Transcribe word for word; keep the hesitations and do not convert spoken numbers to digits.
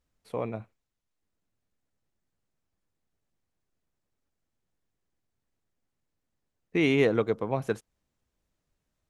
zona. Sí, lo que podemos hacer